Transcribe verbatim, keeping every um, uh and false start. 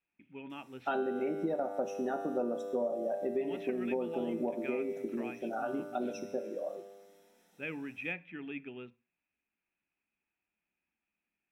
Alle era affascinato dalla storia e venne coinvolto nei wargame tridimensionali alle superiori. They will reject your legalism.